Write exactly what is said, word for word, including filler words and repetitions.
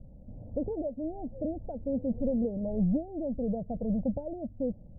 Includeți, не в триста тысяч рублей, мол, деньги придется сотруднику полиции.